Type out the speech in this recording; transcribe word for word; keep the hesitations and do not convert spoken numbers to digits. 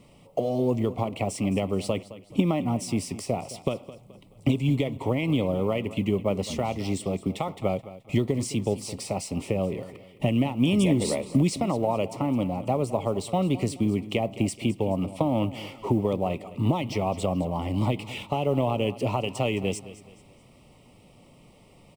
all of your podcasting endeavors, like he might not see success. But if you get granular, right, if you do it by the strategies like we talked about, you're going to see both success and failure. And Matt, me and exactly you, right. we spent a lot of time with that. That was the hardest one because we would get these people on the phone who were like, my job's on the line. Like, I don't know how to how to tell you this.